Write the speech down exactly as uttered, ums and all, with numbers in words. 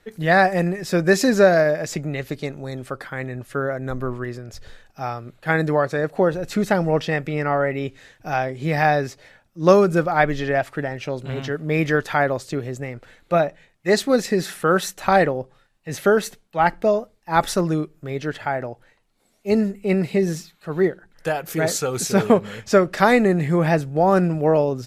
Yeah, and so this is a, a significant win for Kynan for a number of reasons. Um, Kynan Duarte, of course, a two-time world champion already. Uh, he has loads of I B J J F credentials, major mm-hmm. major titles to his name. But this was his first title, his first black belt absolute major title in in his career. That feels right? so silly. So, to me. so Kynan, who has won worlds